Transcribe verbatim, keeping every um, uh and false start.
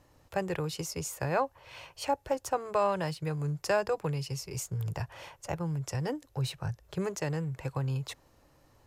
판대로 오실 수 있어요. 샵 팔천 번 하시면 문자도 보내실 수 있습니다. 짧은 문자는 오십 원, 긴 문자는 백 원이